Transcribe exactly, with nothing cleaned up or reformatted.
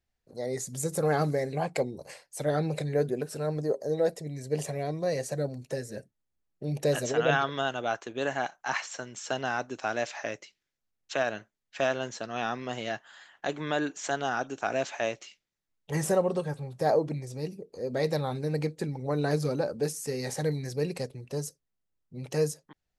يعني بالذات ثانوية عامة. يعني الواحد كان ثانوية عامة كان يقعد يقول لك ثانوية عامة دي، أنا دلوقتي بالنسبة لي ثانوية عامة هي سنة ممتازة. ممتازة ثانوية بعيدا. عامة أنا بعتبرها أحسن سنة عدت عليا في حياتي. فعلا فعلا ثانوية عامة هي أجمل سنة عدت عليا في حياتي. هي سنة برضو كانت ممتعة قوي بالنسبة لي، بعيدا عن ان انا جبت المجموع اللي عايزه ولا لا، بس هي سنة بالنسبة لي كانت ممتازة. ممتازة.